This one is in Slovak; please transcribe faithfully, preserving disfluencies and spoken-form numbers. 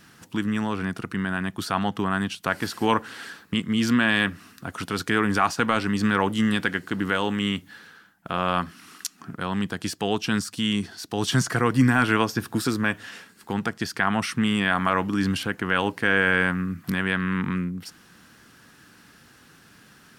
vplyvnilo, že netrpíme na nejakú samotu a na niečo také. Skôr my, my sme, akože teraz keď hovorím za seba, že my sme rodinne tak akoby veľmi uh, veľmi taký spoločenský, spoločenská rodina, že vlastne v kuse sme v kontakte s kamošmi a robili sme všaké veľké, neviem,